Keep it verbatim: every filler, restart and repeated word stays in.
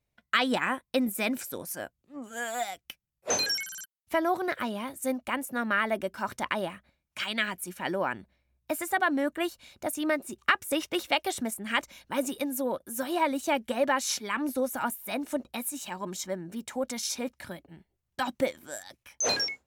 Eier in Senfsoße. Verlorene Eier sind ganz normale gekochte Eier. Keiner hat sie verloren. Es ist aber möglich, dass jemand sie absichtlich weggeschmissen hat, weil sie in so säuerlicher gelber Schlammsoße aus Senf und Essig herumschwimmen, wie tote Schildkröten. Doppelwirk.